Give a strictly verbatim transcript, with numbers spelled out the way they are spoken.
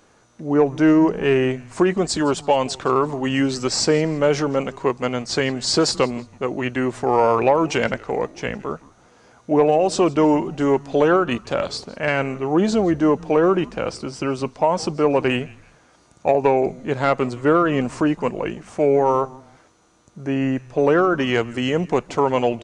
We'll do a frequency response curve. We use the same measurement equipment and same system that we do for our large anechoic chamber. We'll also do, do a polarity test. And the reason we do a polarity test is there's a possibility, although it happens very infrequently, for the polarity of the input terminal